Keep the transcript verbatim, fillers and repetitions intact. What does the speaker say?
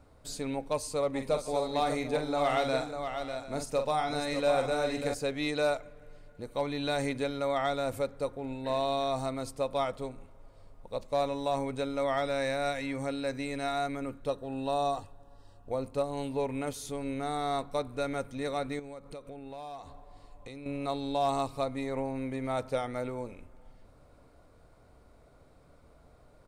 النفس المقصرة بتقوى الله جل وعلا ما استطعنا إلى ذلك سبيلا، لقول الله جل وعلا فاتقوا الله ما استطعتم. وقد قال الله جل وعلا يا أيها الذين آمنوا اتقوا الله ولتنظر نفس ما قدمت لغد واتقوا الله إن الله خبير بما تعملون.